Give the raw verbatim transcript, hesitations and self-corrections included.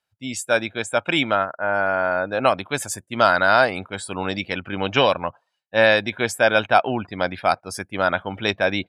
di questa prima, uh, no, di questa settimana, in questo lunedì che è il primo giorno eh, di questa in realtà ultima di fatto settimana completa di